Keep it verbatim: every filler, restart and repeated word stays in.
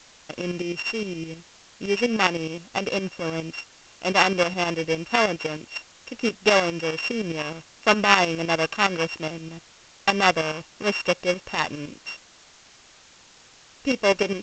in D C, using money and influence and underhanded intelligence to keep Dillinger Senior from buying another congressman, another restrictive patent. People didn't